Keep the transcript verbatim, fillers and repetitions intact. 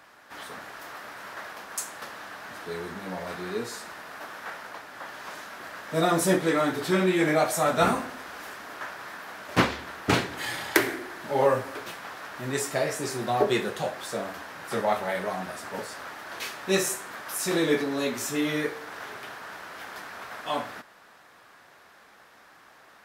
So, just bear with me while I do this. Then I'm simply going to turn the unit upside down, or in this case this will now be the top, so it's the right way around, I suppose. This silly little legs here are